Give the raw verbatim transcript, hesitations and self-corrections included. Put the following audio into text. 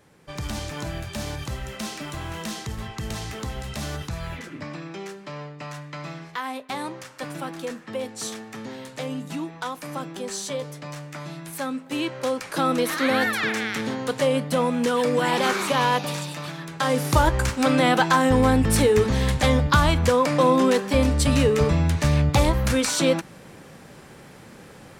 I am the fucking bitch, and you are fucking shit. Some people call me slut, but they don't know what I've got. I fuck whenever I want to, and I don't owe a thing to you. Every shit